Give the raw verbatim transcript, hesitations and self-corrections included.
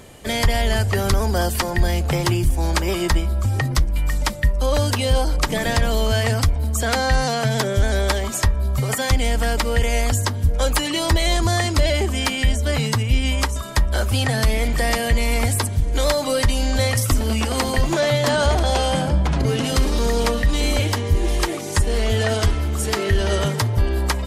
Your number for my telephone, baby. Oh, girl, can I know your signs? Cause I never go rest until you make my babies, babies. I feel I enter your nest. Nobody next to you, my love. Will you hold me? Say love, say love.